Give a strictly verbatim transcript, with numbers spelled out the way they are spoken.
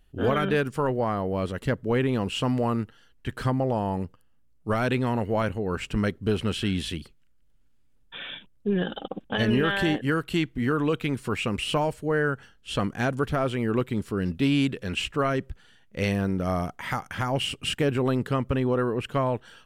Mm-hmm. What I did for a while was I kept waiting on someone to come along riding on a white horse to make business easy. No, I'm and you're not. keep you're keep you're looking for some software, some advertising. You're looking for Indeed and Stripe and uh, house scheduling company, whatever it was called.